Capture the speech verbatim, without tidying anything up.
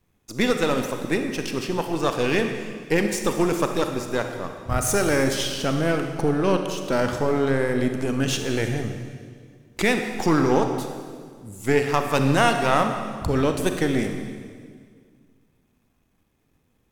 תסביר את זה למפקדים, שאת שלושים אחוז האחרים הם יצטרכו לפתח בשדה הקרב. מעשה לשמר קולות שאתה יכול להתגמש אליהם. כן, קולות והבנה גם. קולות וכלים.